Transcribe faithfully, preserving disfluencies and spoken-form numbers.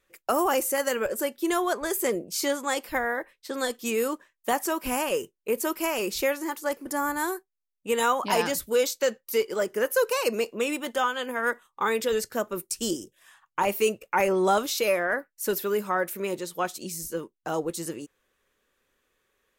oh, I said that about, it's like, you know what? Listen, she doesn't like her. She doesn't like you. That's okay. It's okay. Cher doesn't have to like Madonna. You know, yeah. I just wish that, like, that's okay. Maybe Madonna and her are each other's cup of tea. I think I love Cher, so it's really hard for me. I just watched East of, uh, Witches of East.